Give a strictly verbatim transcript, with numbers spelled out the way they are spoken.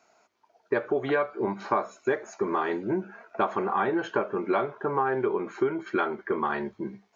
Der Powiat umfasst sechs Gemeinden, davon eine Stadt- und Landgemeinde und fünf Landgemeinden.